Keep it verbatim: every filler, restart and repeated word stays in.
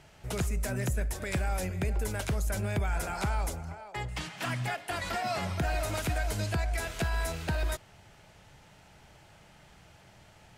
Cosita desesperado, inventa una cosa nueva, alabao. Tacata pro, dale mamacita con tu tacata.